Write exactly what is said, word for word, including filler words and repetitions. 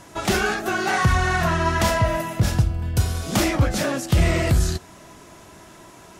Good for life. We were just kids.